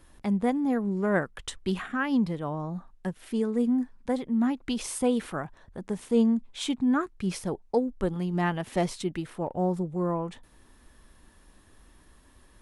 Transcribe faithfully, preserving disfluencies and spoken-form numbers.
And then there lurked behind it all a feeling that it might be safer that the thing should not be so openly manifested before all the world.